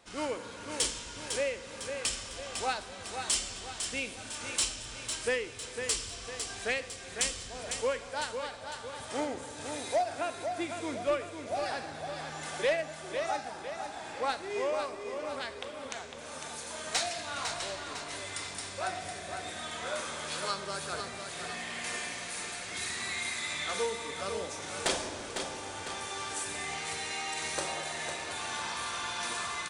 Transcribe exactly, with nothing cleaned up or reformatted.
duas, três, quatro, cinco, seis, sete, oito, um, cinco, dois, três, quatro, vamos lá, cara. Tá bom, tá bom.